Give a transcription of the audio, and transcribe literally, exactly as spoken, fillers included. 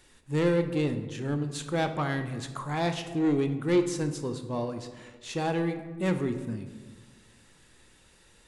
There again, German scrap iron has crashed through in great senseless volleys, shattering everything.